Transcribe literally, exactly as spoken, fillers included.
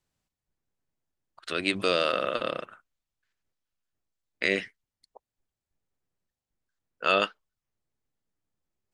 كنت بجيب آه، ايه. اه.